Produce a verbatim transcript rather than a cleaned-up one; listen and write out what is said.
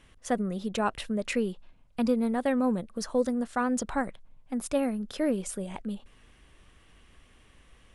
Suddenly he dropped from the tree, and in another moment was holding the fronds apart and staring curiously at me.